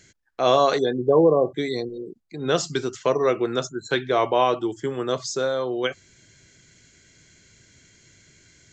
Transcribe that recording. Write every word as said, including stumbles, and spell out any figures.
اه يعني دورة في يعني الناس بتتفرج والناس بتشجع بعض وفي منافسة و...